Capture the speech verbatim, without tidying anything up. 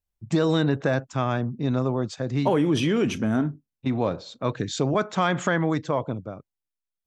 Dylan at that time? In other words, had he? Oh, he was huge, man. He was. Okay. So what time frame are we talking about?